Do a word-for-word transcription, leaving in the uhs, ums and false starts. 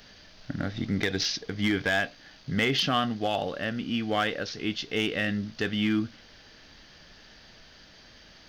I don't know if you can get a, a view of that. Meyshan Wall, M E Y S H A N W